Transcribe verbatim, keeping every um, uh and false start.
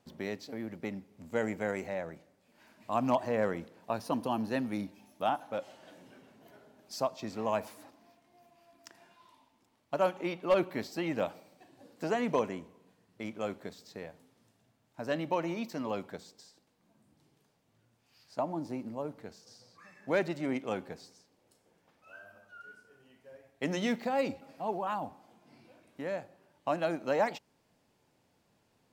beard, so he would have been very, very hairy. I'm not hairy. I sometimes envy that, but such is life. I don't eat locusts either. Does anybody eat locusts here? Has anybody eaten locusts? Someone's eaten locusts. Where did you eat locusts? Uh, in the U K. In the U K? Oh, wow. Yeah. I know they actually...